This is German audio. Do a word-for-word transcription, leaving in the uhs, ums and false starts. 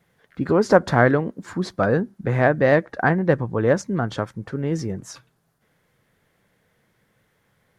Die größte Abteilung, Fußball, beherbergt eine der populärsten Mannschaften Tunesiens.